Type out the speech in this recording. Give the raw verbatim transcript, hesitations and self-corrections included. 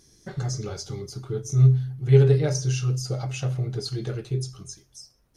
Krankenkassenleistungen zu kürzen, wäre der erste Schritt zur Abschaffung des Solidaritätsprinzips.